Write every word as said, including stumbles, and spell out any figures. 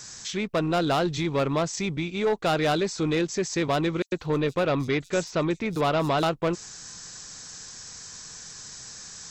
श्री पन्नालाल जी Verma CBEO कार्यालय सुनेल से सेवानिवृत्त होने पर अंबेडकर समिति द्वारा माल्यार्पण।